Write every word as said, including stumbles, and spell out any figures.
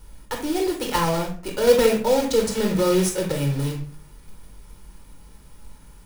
At the end of the hour, the urbane old gentleman rose urbanely.